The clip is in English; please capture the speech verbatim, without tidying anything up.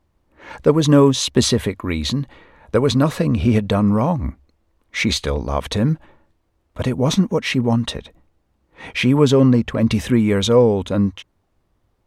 There was no specific reason. There was nothing he had done wrong. She still loved him, but it wasn't what she wanted. She was only twenty-three years old, and